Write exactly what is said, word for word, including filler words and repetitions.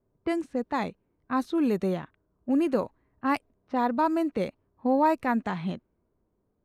ᱢᱤᱫᱴᱟᱝ ᱥᱮᱛᱟᱭ ᱟᱹᱥᱩᱞ ᱞᱮᱫᱮᱭᱟ, ᱩᱱᱤ ᱫᱚ ᱟᱡ ᱪᱟᱨᱣᱟ ᱢᱮᱱᱛᱮ ᱦᱚᱦᱚᱣᱟᱭ ᱠᱟᱱ ᱛᱟᱦᱮᱸᱫ ᱾